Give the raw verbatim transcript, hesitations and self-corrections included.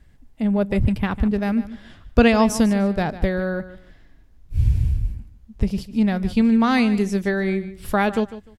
and what they think happened to them. But I also know that they're, the, you know, the human mind is a very fragile